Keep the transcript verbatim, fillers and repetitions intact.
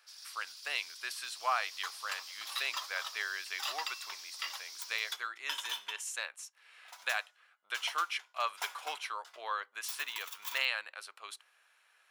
different things. This is why, dear friend, you think that there is a war between these two things. They, there is in this sense that the church of the culture, or the city of man, as opposed to